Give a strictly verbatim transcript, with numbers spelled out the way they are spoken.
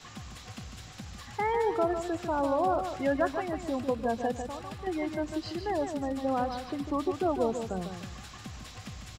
É, agora que você falou, e eu já conheci um pouco da série, só não peguei pra assistir mesmo, mas eu acho que tem tudo pra eu gostar.